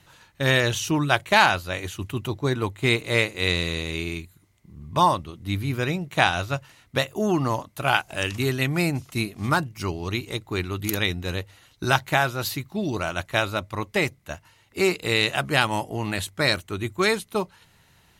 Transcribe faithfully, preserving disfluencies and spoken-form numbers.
eh, sulla casa e su tutto quello che è eh, modo di vivere in casa, beh, uno tra gli elementi maggiori è quello di rendere la casa sicura, la casa protetta, e eh, abbiamo un esperto di questo,